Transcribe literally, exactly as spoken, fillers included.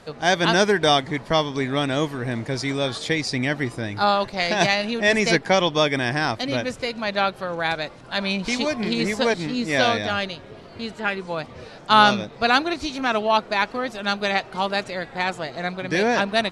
I have another I'm, dog who'd probably run over him because he loves chasing everything. Oh, okay. Yeah, and he would and mistake, he's a cuddle bug and a half. And he'd mistake my dog for a rabbit. I mean, he she, wouldn't. He's he so, wouldn't. He's yeah, so yeah. tiny. He's a tiny boy. Um, Love it. But I'm going to teach him how to walk backwards, and I'm going to call that to Eric Pasley, and I'm going to make. It. I'm going to.